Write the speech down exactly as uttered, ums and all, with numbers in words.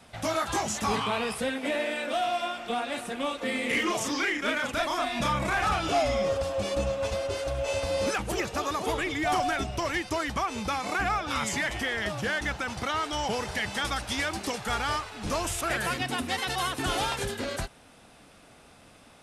toda costa. Y cuál es el miedo, cuál es el motivo. Y los líderes de Banda Real. La fiesta de la familia con el Torito y Banda Real. Así es que llegue temprano porque cada quien tocará doce.